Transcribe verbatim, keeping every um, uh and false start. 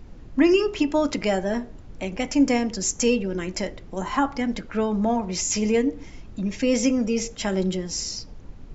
Bringing people together and getting them to stay united will help them to grow more resilient in facing these challenges.